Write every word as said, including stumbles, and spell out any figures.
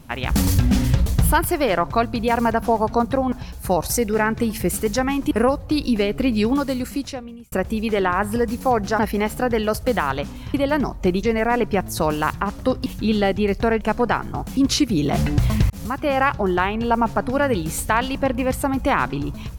San Severo, colpi di arma da fuoco contro un forse durante i festeggiamenti, rotti i vetri di uno degli uffici amministrativi della A S L di Foggia, una finestra dell'ospedale. Della notte di Generale Piazzolla, atto il direttore del Capodanno, in civile. Matera, online la mappatura degli stalli per diversamente abili.